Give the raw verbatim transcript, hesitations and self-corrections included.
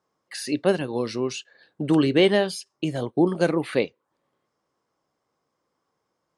secs i pedregosos, d'oliveres i d'algun garrofer.